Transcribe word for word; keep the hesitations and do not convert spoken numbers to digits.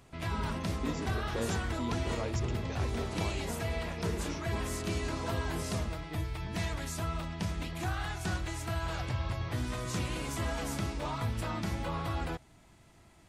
This is the best deep-fried cake that I can find.